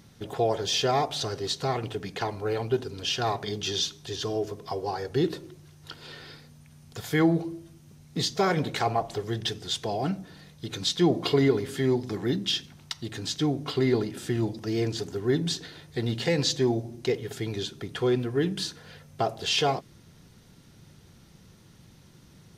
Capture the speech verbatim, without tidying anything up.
quite as sharp, so they're starting to become rounded and the sharp edges dissolve away a bit. The fill is starting to come up the ridge of the spine. You can still clearly feel the ridge, you can still clearly feel the ends of the ribs, and you can still get your fingers between the ribs, but the sharp